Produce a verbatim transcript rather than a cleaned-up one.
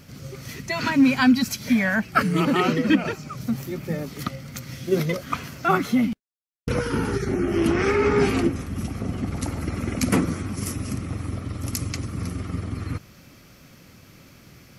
Don't mind me, I'm just here. Okay.